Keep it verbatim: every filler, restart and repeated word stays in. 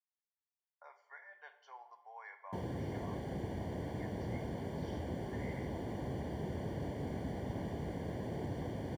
A friend had told the boy about the